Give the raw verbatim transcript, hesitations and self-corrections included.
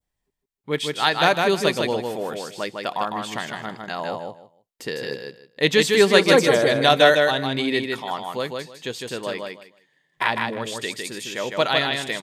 Which, Which I, that, I, that feels, feels like, like a little forced, forced. Like, like the, the army's trying to hunt L to... It just, it just feels, feels like, like it's like another unneeded conflict, conflict just, just to, like, add, add more stakes to the show. But I understand